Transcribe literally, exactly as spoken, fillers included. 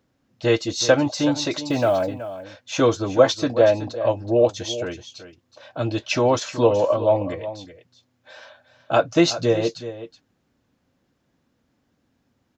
dated seventeen sixty-nine, shows the western end of Water Street and the Chores flow along it. At this date,